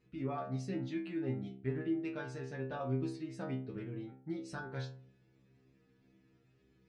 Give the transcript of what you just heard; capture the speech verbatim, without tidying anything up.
P はにせんじゅうきゅうねんにベルリンで開催された ウェブスリー サミットベルリンに参加し